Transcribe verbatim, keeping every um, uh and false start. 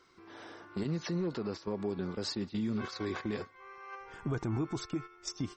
Я не ценил тогда свободы в рассвете юных своих лет. В этом выпуске стихи